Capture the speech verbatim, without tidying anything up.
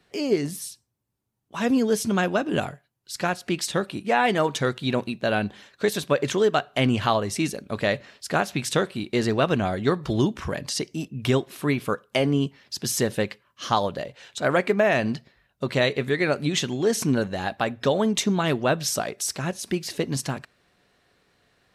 is, why haven't you listened to my webinar? Scott Speaks Turkey. Yeah, I know turkey, you don't eat that on Christmas, but it's really about any holiday season, okay? Scott Speaks Turkey is a webinar, your blueprint to eat guilt-free for any specific holiday. So I recommend, okay, if you're going to, you should listen to that by going to my website, scott speaks fitness dot com.